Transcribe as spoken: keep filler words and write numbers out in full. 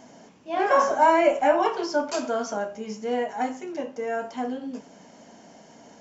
because I I want to support those artists they I think that their talent